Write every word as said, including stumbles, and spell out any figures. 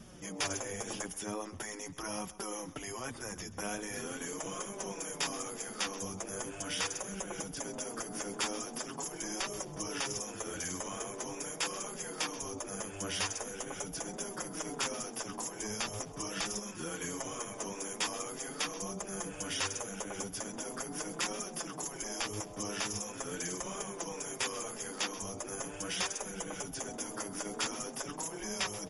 Не поверили в целом, ты не прав, то плевать на детали. Заливаю полный бак, я холодная машина. Режет цвета, как закат, циркулирует по жилам. Заливаю полный бак, я холодная машина. Режет цвета, как закат, циркулирует по жилам. Заливаю полный бак, я холодная машина. Режет цвета, как закат, циркулирует по жилам. Заливаю полный бак, я холодная машина. Режет цвета, как закат, циркулирует